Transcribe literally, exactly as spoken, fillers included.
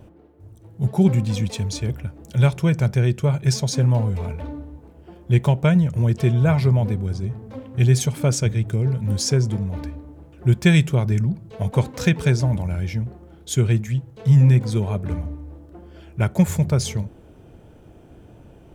Au cours du dix-huitième siècle, l'Artois est un territoire essentiellement rural. Les campagnes ont été largement déboisées et les surfaces agricoles ne cessent d'augmenter. Le territoire des loups, encore très présent dans la région, se réduit inexorablement. La confrontation